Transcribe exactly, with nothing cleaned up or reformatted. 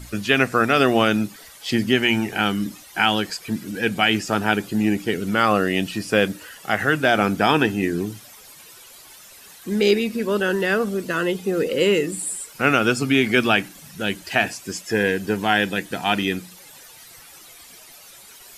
With Jennifer, another one, she's giving um, Alex com- advice on how to communicate with Mallory, and she said, I heard that on Donahue. Maybe people don't know who Donahue is. I don't know. This will be a good like like test, is to divide like the audience.